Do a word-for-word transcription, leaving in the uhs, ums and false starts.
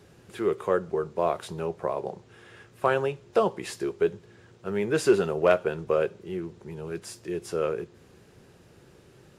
through a cardboard box, no problem. Finally, don't be stupid. I mean, this isn't a weapon, but you you know it's it's a it,